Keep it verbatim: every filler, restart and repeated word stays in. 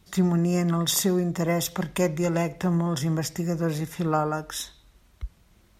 testimonien el seu interès per aquest dialecte molts investigadors i filòlegs.